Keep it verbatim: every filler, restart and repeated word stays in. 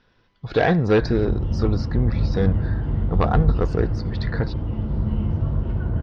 Auf der einen Seite soll es gemütlich sein, aber andererseits möchte Katja